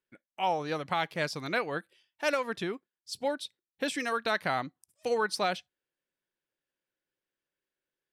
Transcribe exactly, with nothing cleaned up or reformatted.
all the other podcasts on the network, head over to sportshistorynetwork.com forward slash